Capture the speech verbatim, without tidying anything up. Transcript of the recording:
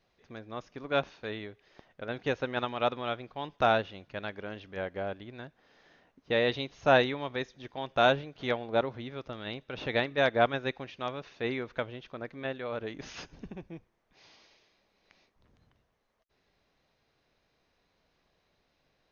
Mas nossa, que lugar feio. Eu lembro que essa minha namorada morava em Contagem, que é na Grande B H ali, né? E aí a gente saiu uma vez de Contagem, que é um lugar horrível também, pra chegar em B H, mas aí continuava feio. Eu ficava, gente, quando é que melhora isso?